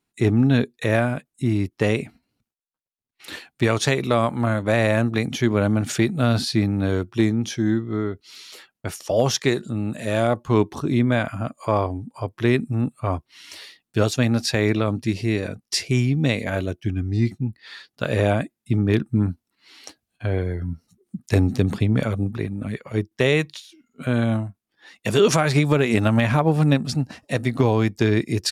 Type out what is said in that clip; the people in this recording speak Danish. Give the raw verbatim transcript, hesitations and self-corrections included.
emne er i dag. Vi har jo talt om, hvad er en blind type, hvordan man finder sin øh, blinde type, hvad forskellen er på primær og, og blinden, og vi har også været inde og tale om de her temaer eller dynamikken, der er imellem øh, den, den primære og den blinde. Og, og i dag, øh, jeg ved jo faktisk ikke, hvor det ender, men jeg har på fornemmelsen, at vi går et, et,